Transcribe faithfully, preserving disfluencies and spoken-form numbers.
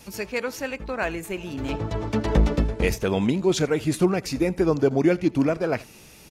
Consejeros electorales del I N E. Este domingo se registró un accidente donde murió el titular de la